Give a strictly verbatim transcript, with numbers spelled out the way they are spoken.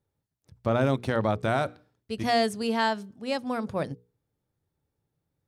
But I don't care about that. Because we have we have more important